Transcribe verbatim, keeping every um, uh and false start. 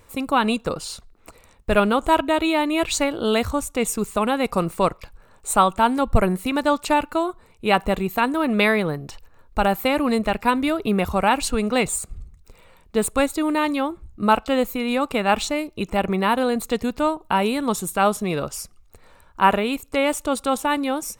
cinco anitos. Pero no tardaría en irse lejos de su zona de confort, saltando por encima del charco y aterrizando en Maryland, para hacer un intercambio y mejorar su inglés. Después de un año, Marta decidió quedarse y terminar el instituto ahí en los Estados Unidos. A raíz de estos dos años,